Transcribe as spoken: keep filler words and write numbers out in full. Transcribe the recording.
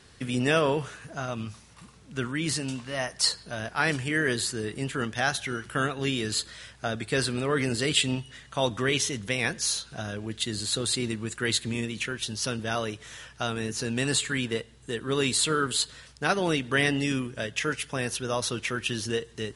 If you know, um, the reason that uh, I'm here as the interim pastor currently is uh, because of an organization called Grace Advance, uh, which is associated with Grace Community Church in Sun Valley. Um, and it's a ministry that, that really serves not only brand new uh, church plants, but also churches that, that